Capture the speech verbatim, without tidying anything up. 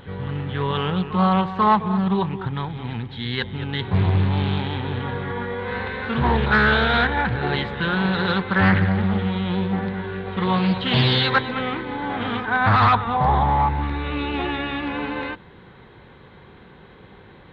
យល់តល់សោះរួមក្នុងជាតិនេះទ្រង់អើយស្ទើរព្រះទ្រង់ជីវិតអាភ័ព្វ